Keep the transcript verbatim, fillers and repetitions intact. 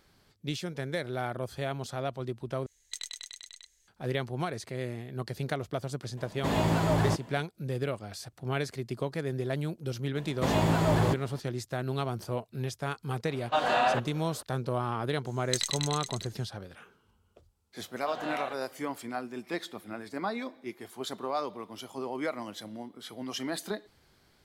Dixo entender la rocea amosada pol diputado Adrián Pumares, que no que cinca los plazos de presentación de ese plan de drogas. Pumares criticó que desde el año dos mil veintidós el gobierno socialista non avanzó nesta materia. Sentimos tanto a Adrián Pumares como a Concepción Saavedra. Se esperaba tener la redacción final del texto a finales de mayo y que fuese aprobado por el Consejo de Gobierno en el segundo semestre.